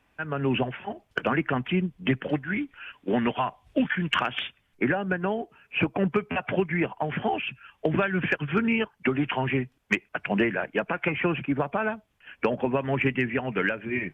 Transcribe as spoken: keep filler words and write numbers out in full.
même à nos enfants, dans les cantines, des produits où on n'aura aucune trace. Et là, maintenant, ce qu'on ne peut pas produire en France, on va le faire venir de l'étranger. Mais attendez, là, il n'y a pas quelque chose qui ne va pas là? Donc on va manger des viandes lavées